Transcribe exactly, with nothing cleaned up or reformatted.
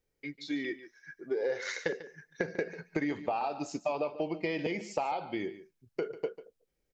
é, privado se torna público e ele nem sabe.